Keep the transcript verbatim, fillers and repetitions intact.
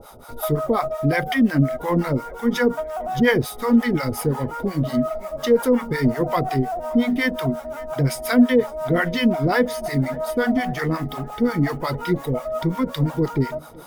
Surpa Lieutenant Colonel Kujab J. Stondila Seva Kungi Chetompe Yopate Ninketu The Sunday Guardian Life Saving Sanju Jolanto Tu Yopatiko Tubu Tumpote